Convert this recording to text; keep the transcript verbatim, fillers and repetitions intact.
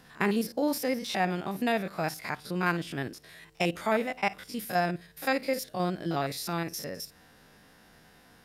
and he's also the chairman of NovaQuest Capital Management, a private equity firm focused on life sciences.